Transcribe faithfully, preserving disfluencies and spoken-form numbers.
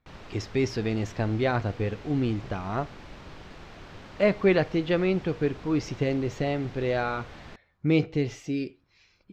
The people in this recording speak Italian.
che spesso viene scambiata per umiltà, è quell'atteggiamento per cui si tende sempre a mettersi